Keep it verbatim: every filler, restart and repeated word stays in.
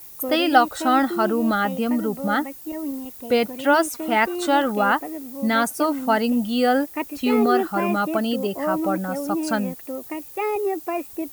यस्तै लक्षणहरू मध्यम रूपमा पेट्रस फ्र्याक्चर वा नासोफरिन्गियल ट्युमरहरूमा पनि देखा पर्न सक्छन्।